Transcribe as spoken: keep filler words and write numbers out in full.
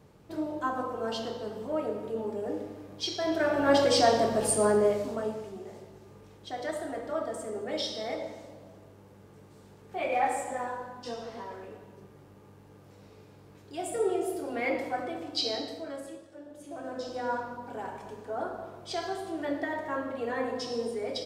Pentru a vă cunoaște pe voi, în primul rând, și pentru a cunoaște și alte persoane mai bine. Și această metodă se numește fereastra Johari. Este un instrument foarte eficient folosit în psihologia practică și a fost inventat cam prin anii cincizeci